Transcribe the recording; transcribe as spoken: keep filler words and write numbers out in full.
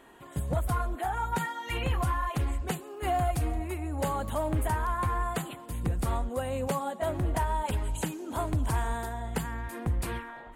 我放个万里外，明月与我同在，远方为我等待，心澎湃。